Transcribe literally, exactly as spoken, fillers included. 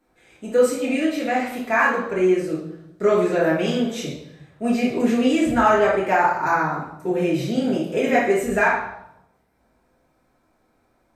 Então, se o indivíduo tiver ficado preso provisoriamente, o, o juiz, na hora de aplicar a, o regime, ele vai precisar